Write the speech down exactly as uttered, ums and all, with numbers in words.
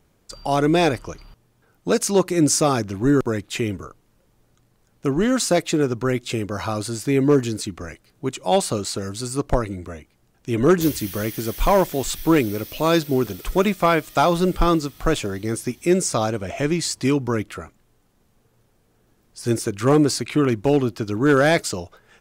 automatically. Let's look inside the rear brake chamber. The rear section of the brake chamber houses the emergency brake, which also serves as the parking brake. The emergency brake is a powerful spring that applies more than twenty-five thousand pounds of pressure against the inside of a heavy steel brake drum. Since the drum is securely bolted to the rear axle,